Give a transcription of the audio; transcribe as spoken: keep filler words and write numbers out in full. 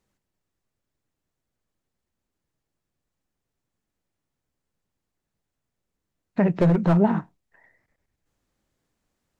đó, đó là